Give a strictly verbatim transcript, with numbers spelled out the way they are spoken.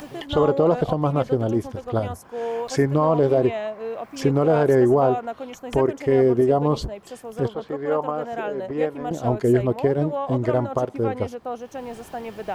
sobre todo los que son más nacionalistas, claro. Si no les daría, si no les daría igual, porque, digamos, esos idiomas vienen, aunque ellos no quieren, en gran parte del caso.